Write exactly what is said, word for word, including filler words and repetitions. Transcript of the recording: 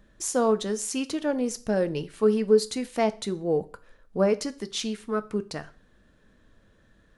Soldiers seated on his pony, for he was too fat to walk, waited the chief Maputa.